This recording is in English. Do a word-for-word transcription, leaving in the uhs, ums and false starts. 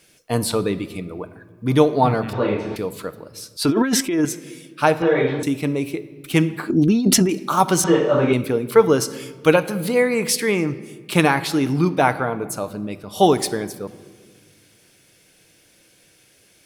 And so they became the winner. We don't want our play to feel frivolous. So the risk is high player agency can make it can lead to the opposite of a game feeling frivolous, but at the very extreme can actually loop back around itself and make the whole experience feel